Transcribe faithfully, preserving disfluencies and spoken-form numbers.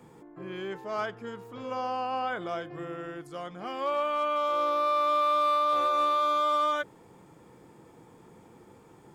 If I could fly like birds on high.